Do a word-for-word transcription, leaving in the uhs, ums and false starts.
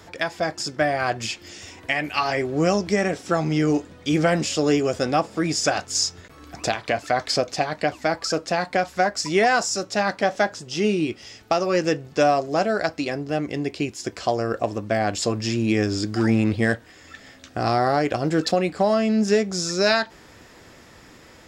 F X badge, and I will get it from you eventually with enough resets. Attack F X, Attack F X, Attack F X, yes! Attack F X G! By the way, the, the letter at the end of them indicates the color of the badge, so G is green here. Alright, one hundred twenty coins, exact.